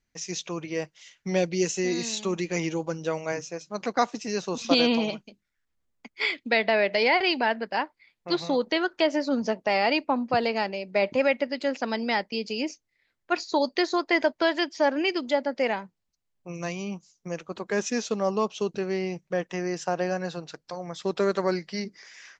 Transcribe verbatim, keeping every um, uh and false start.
ऐसी स्टोरी है, मैं भी ऐसे इस हम्म। स्टोरी का हीरो बन जाऊंगा, ऐसे ऐसे मतलब काफी चीजें सोचता रहता हूँ मैं। बेटा बेटा यार एक बात बता, तू हम्म। सोते वक्त कैसे सुन सकता है यार ये पंप वाले गाने? बैठे बैठे तो चल समझ में आती है चीज, पर सोते सोते तब तो ऐसे सर नहीं दुख जाता तेरा? नहीं, मेरे को तो कैसे सुना लो, अब सोते हुए बैठे हुए सारे गाने सुन सकता हूँ मैं, सोते हुए तो बल्कि